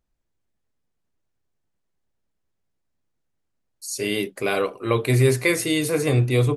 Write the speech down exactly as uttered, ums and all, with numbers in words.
Sí, claro. Lo que sí es que sí se sintió